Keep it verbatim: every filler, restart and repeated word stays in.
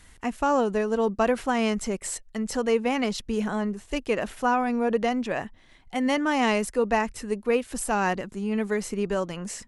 I follow their little butterfly antics until they vanish behind the thicket of flowering rhododendra, and then my eyes go back to the great facade of the university buildings.